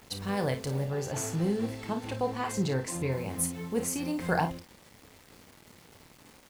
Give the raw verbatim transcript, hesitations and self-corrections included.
Pilot delivers a smooth, comfortable passenger experience with seating for up